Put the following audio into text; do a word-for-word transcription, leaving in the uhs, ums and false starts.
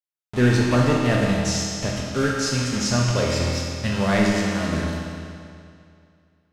There is abundant evidence that the Earth sinks in some places and rises in others.